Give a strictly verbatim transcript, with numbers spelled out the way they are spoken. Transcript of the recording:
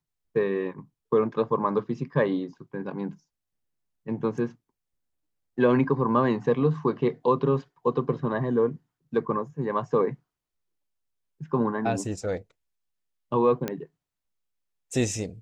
se fueron transformando física y sus pensamientos. Entonces, la única forma de vencerlos fue que otros, otro personaje de LOL, lo conoces, se llama Zoe. Es como una Ah, niña. sí, soy. Ha jugado con ella. Sí, sí.